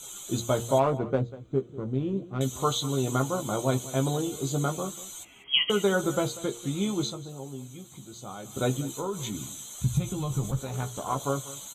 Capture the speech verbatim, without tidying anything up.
is by far the best fit for me. I'm personally a member. My wife, Emily, is a member. Whether they're the best fit for you is something only you can decide, but I do urge you to take a look at what they have to offer.